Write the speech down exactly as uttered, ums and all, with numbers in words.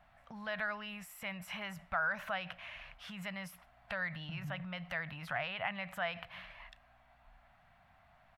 literally since his birth. Like, he's in his thirties, mm-hmm. like mid thirties, right? And it's like,